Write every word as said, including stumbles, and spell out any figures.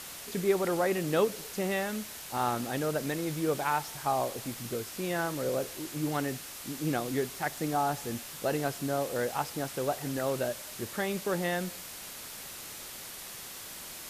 to be able to write a note to him. Um, I know that many of you have asked how if you could go see him, or let, you wanted, you know, you're texting us and letting us know, or asking us to let him know that you're praying for him.